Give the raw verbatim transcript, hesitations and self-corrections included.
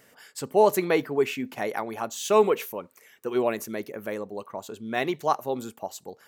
supporting Make-A-Wish U K, and we had so much fun that we wanted to make it available across as many platforms as possible